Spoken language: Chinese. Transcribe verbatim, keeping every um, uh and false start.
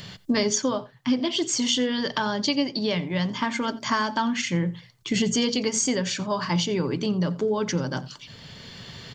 没错，哎，但是其实呃，这个演员他说他当时就是接这个戏的时候还是有一定的波折的，